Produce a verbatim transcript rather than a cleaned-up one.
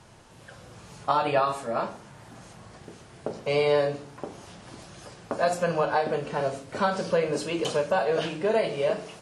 adiaphora, and that's been what I've been kind of contemplating this week, and so I thought it would be a good idea